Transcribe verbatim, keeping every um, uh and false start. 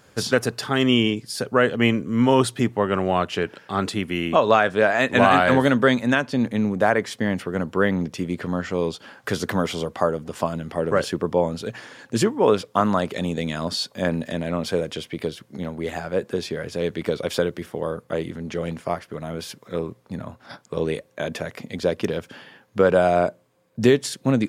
That's, that's a tiny set, right? I mean, most people are going to watch it on T V. Oh, live, yeah. And, live. and, and we're going to bring, and that's in, in that experience, we're going to bring the T V commercials because the commercials are part of the fun and part of right. the Super Bowl. And the Super Bowl is unlike anything else, and and I don't say that just because you know we have it this year. I say it because I've said it before. I even joined Fox when I was a, you know lowly ad tech executive, but uh, it's one of the